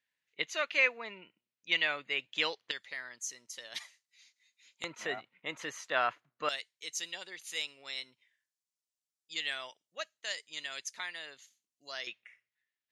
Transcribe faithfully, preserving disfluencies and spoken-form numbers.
It's okay when, you know, they guilt their parents into into yeah. into stuff, but it's another thing when, you know, what the, you know, it's kind of like